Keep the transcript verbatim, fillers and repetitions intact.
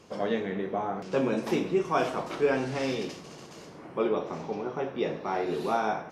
เขายังไงได้บ้างแต่เหมือนสิ่งที่คอยขับเคลื่อนให้บริบทสังคมค่อยๆเปลี่ยนไปหรือว่า